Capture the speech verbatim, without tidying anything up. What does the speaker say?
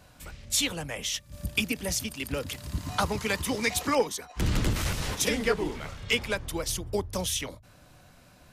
Tire la mèche et déplace vite les blocs avant que la tour n'explose. Jenga Boom, éclate-toi sous haute tension.